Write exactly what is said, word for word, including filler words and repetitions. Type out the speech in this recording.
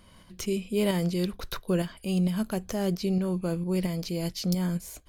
Ente y'erangi erikutukura eineho akataagi n'obubabi bw'erangi ya kinyaatsi.